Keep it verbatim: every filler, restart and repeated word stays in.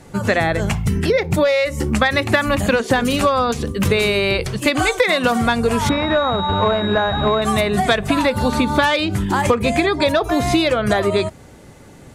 Entrar. Y después van a estar nuestros amigos de... Se meten en los mangrulleros o en, la, o en el perfil de Cusify, porque creo que no pusieron la dirección